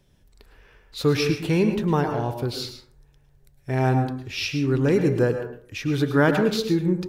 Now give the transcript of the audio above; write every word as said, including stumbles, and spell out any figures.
So she came to my office and she related that she was a graduate student